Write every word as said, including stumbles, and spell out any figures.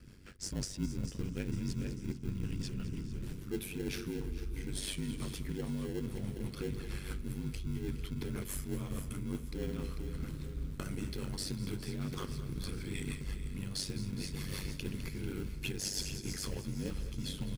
sensible entre le réalisme et l'onirisme. Claude Fiachot, je suis particulièrement heureux de vous rencontrer, vous qui êtes tout à la fois un auteur, un metteur en scène de théâtre. Vous avez mis en scène quelques pièces extraordinaires qui sont